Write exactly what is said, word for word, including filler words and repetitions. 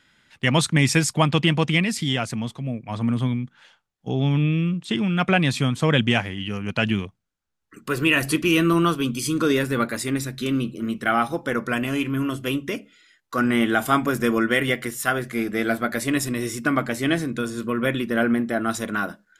Digamos, me dices cuánto tiempo tienes y hacemos como más o menos un, un, sí, una planeación sobre el viaje y yo, yo te ayudo. Pues mira, estoy pidiendo unos veinticinco días de vacaciones aquí en mi, en mi trabajo, pero planeo irme unos veinte con el afán pues de volver, ya que sabes que de las vacaciones se necesitan vacaciones, entonces volver literalmente a no hacer nada.